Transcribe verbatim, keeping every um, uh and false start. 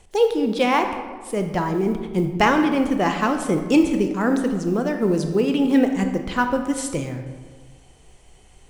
"Thank you, Jack," said Diamond, and bounded into the house and into the arms of his mother, who was waiting him at the top of the stair.